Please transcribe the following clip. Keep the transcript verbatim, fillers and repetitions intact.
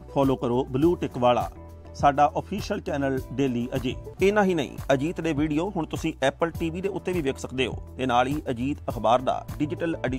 Follow करो blue tick वाला साडा ऑफिशियल चैनल डेली अजीत। इना ही नहीं, अजीत दे वीडियो हुण तुसीं एप्पल टीवी दे उत्ते भी वेख सकदे हो ते नाल ही अजीत अखबार दा डिजिटल